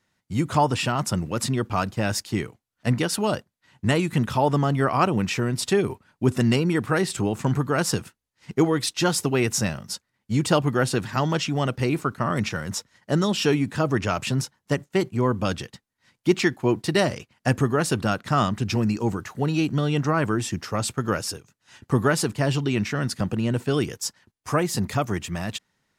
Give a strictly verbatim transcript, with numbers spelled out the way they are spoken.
You call the shots on what's in your podcast queue. And guess what? Now you can call them on your auto insurance too with the Name Your Price tool from Progressive. It works just the way it sounds. You tell Progressive how much you want to pay for car insurance, and they'll show you coverage options that fit your budget. Get your quote today at Progressive dot com to join the over twenty-eight million drivers who trust Progressive. Progressive Casualty Insurance Company and Affiliates. Price and coverage match.